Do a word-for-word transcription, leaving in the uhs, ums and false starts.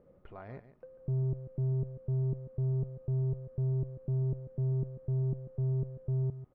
Play it.